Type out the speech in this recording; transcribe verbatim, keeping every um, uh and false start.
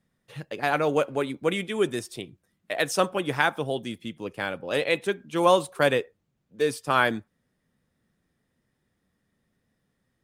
like, I don't know what what you what do you do with this team? At some point, you have to hold these people accountable. And, and to Joel's credit, this time,